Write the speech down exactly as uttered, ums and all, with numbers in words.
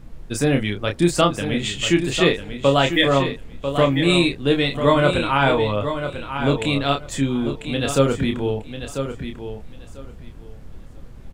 this interview. Like, do something. We should shoot the shit. But like from But like, from me know, living, from growing, me up in Iowa, living, growing up in Iowa, looking up to looking Minnesota up to people, Minnesota people, Minnesota people.